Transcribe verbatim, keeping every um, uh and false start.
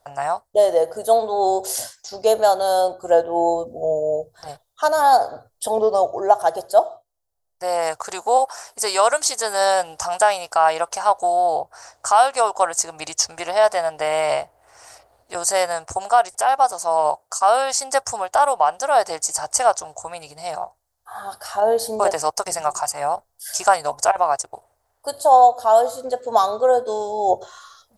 맞나요? 네네, 그 정도 두 개면은 그래도 뭐, 네. 하나 정도는 올라가겠죠? 네, 그리고 이제 여름 시즌은 당장이니까 이렇게 하고, 가을, 겨울 거를 지금 미리 준비를 해야 되는데, 요새는 봄가을이 짧아져서 가을 신제품을 따로 만들어야 될지 자체가 좀 고민이긴 해요. 아, 가을 그거에 신제품. 대해서 어떻게 생각하세요? 기간이 너무 짧아가지고. 그쵸, 가을 신제품 안 그래도